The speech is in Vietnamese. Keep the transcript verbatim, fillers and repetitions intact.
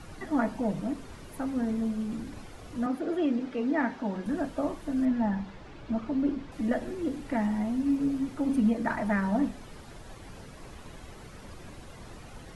hát hoài cổ ấy, xong rồi nó giữ gìn những cái nhà cổ rất là tốt, cho nên là nó không bị lẫn những cái công trình hiện đại vào ấy.